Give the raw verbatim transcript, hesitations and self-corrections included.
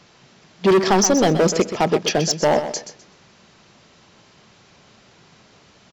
Do the council members take public transport?